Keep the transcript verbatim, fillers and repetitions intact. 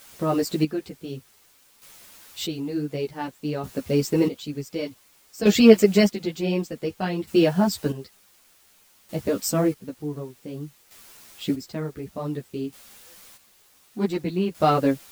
Promise to be good to Thee. She knew they'd have Thea off the place the minute she was dead, so she had suggested to James that they find Thea a husband. I felt sorry for the poor old thing. She was terribly fond of Thea. Would you believe, Father,